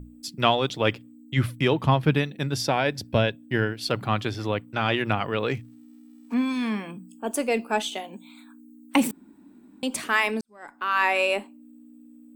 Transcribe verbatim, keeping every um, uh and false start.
knowledge. Like you feel confident in the sides, but your subconscious is like, nah, you're not really. Mm, that's a good question. I think times where I